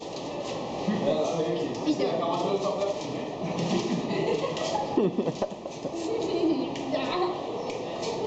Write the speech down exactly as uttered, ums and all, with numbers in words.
Işte.